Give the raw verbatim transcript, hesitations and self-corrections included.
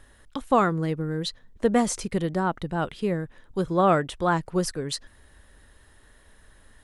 A farm laborer's, the best he could adopt about here, with large black whiskers.